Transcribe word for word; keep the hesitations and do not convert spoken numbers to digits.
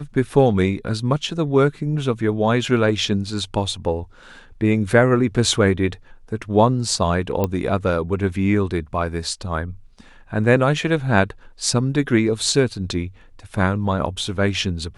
before me as much of the workings of your wise relations as possible, being verily persuaded that one side or the other would have yielded by this time, and then I should have had some degree of certainty to found my observations upon.